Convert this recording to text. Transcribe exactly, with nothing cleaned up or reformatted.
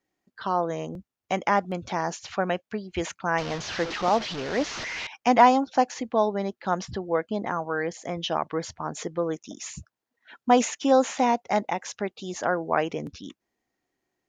calling, and admin tasks for my previous clients for twelve years, and I am flexible when it comes to working hours and job responsibilities. My skill set and expertise are wide and deep.